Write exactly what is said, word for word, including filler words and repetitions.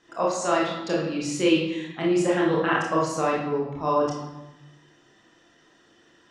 Offside W C, and use the handle at Offside Rule Pod.